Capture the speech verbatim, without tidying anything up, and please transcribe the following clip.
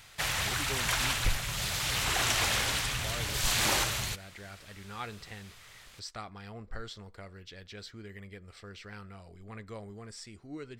We'll be going deep. As far as the that draft, I do not intend to stop my own personal coverage at just who they're going to get in the first round. No, we want to go and we want to see who are the